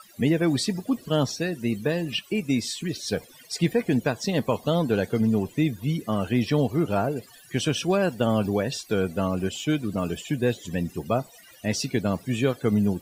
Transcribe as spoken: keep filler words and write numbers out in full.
mais il y avait aussi beaucoup de Français, des Belges et des Suisses, ce qui fait qu'une partie importante de la communauté vit en région rurale, que ce soit dans l'ouest, dans le sud ou dans le sud-est du Manitoba, ainsi que dans plusieurs communautés